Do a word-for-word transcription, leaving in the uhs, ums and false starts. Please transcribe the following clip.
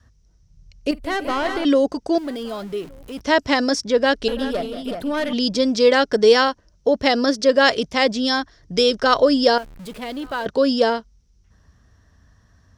इत्थै बाह्‌र दे लोक घूमने ई औंदे इत्थै फैमस जगह केह्ड़ी ऐ इत्थुआं रिलीजन जेह्ड़ा कदेहा ओह् फैमस जगह इत्थै जि'यां देवका होई आ जखैनी पार्क होई आ